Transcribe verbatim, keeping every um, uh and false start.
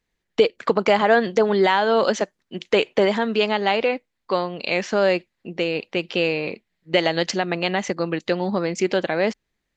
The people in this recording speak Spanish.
te- como que dejaron de un lado, o sea, te, te dejan bien al aire con eso de, de, de que de la noche a la mañana se convirtió en un jovencito otra vez.